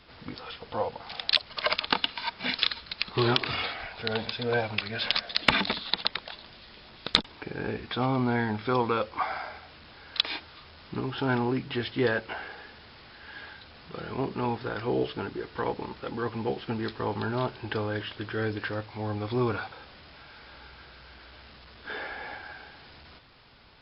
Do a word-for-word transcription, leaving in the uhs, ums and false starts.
Beetle's no problem. Yep. Try it and see what happens, I guess. Okay, it's on there and filled up. No sign of leak just yet. But I won't know if that hole's going to be a problem, if that broken bolt's going to be a problem or not, until I actually drive the truck and warm the fluid up.